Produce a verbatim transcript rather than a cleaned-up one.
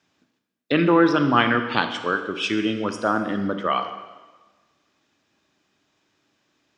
Indoors and minor patchwork of shooting was done in Madras.